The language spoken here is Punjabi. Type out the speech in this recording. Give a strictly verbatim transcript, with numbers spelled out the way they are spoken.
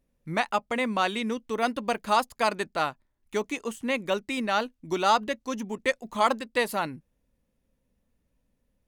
ਮੈਂ ਆਪਣੇ ਮਾਲੀ ਨੂੰ ਤੁਰੰਤ ਬਰਖ਼ਾਸਤ ਕਰ ਦਿੱਤਾ ਕਿਉਂਕਿ ਉਸ ਨੇ ਗ਼ਲਤੀ ਨਾਲ ਗੁਲਾਬ ਦੇ ਕੁੱਝ ਬੂਟੇ ਉਖਾੜ ਦਿੱਤੇ ਸਨ।